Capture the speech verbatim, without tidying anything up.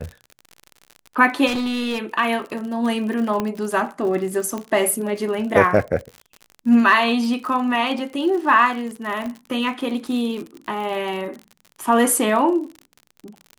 Com aquele. Ai, eu, eu não lembro o nome dos atores, eu sou péssima de lembrar. Mas de comédia tem vários, né? Tem aquele que é, faleceu